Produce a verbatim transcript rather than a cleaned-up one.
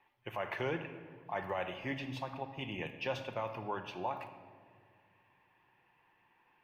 If I could, I'd write a huge encyclopedia just about the words luck